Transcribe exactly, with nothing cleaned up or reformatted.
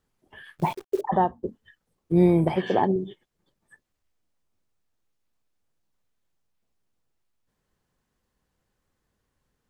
بحس بقى بقى- امم بحس بقى إن-